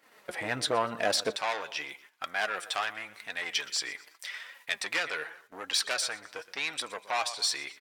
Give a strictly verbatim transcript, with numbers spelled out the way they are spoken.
of hands-on eschatology, a matter of timing and agency. And together, we're discussing the themes of apostasy